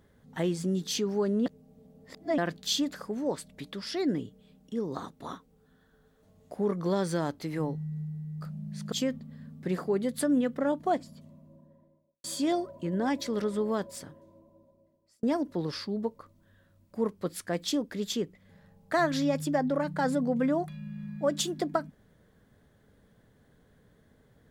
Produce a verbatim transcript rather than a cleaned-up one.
а из ничего нет торчит хвост петушиный и лапа. Кур глаза отвел. Скачет, приходится мне пропасть. Сел и начал разуваться. Снял полушубок. Кур подскочил, кричит: «Как же я тебя, дурака, загублю? Очень ты по...»